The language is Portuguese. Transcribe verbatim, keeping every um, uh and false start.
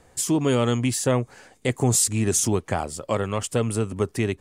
A sua maior ambição é conseguir a sua casa. Ora, nós estamos a debater